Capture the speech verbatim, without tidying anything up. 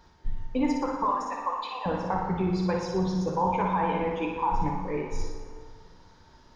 It is proposed that neutrinos are produced by sources of ultra-high energy cosmic rays.